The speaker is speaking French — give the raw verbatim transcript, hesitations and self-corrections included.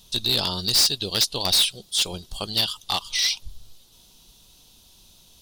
procéder à un essai de restauration sur une première arche.